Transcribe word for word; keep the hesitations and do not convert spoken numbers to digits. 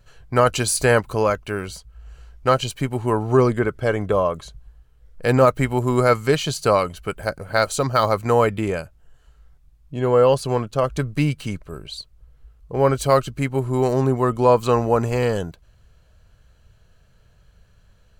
not just stamp collectors, not just people who are really good at petting dogs, and not people who have vicious dogs but ha- have somehow have no idea. You know, I also want to talk to beekeepers. I want to talk to people who only wear gloves on one hand.